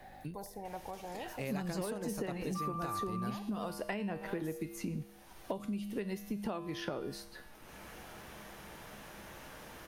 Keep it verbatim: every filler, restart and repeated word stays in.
Man sollte seine Information nicht nur aus einer Quelle beziehen, auch nicht, wenn es die Tagesschau ist.